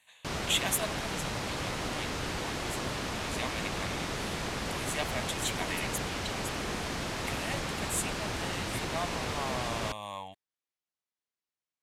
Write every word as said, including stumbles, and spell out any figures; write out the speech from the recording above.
Și asta nu poate să fie poezia americană, poezia franceză și care explică asta. Cred că ține de finalul